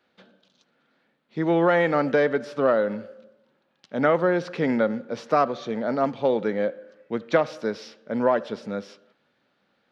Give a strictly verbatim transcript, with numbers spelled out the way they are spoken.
He will reign on David's throne and over his kingdom, establishing and upholding it with justice and righteousness